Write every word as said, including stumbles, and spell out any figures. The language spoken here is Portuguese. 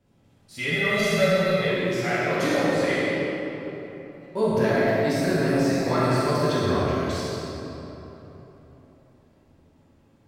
Se ele não estiver tudo bem, Sky, continua você. O Deck estremece com a resposta de Rogers.